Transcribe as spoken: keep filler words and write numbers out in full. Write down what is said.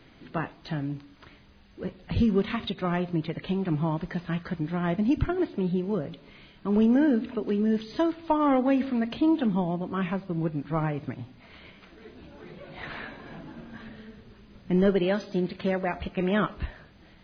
but um, he would have to drive me to the Kingdom Hall because I couldn't drive, and he promised me he would. And we moved, but we moved so far away from the Kingdom Hall that my husband wouldn't drive me. And nobody else seemed to care about picking me up.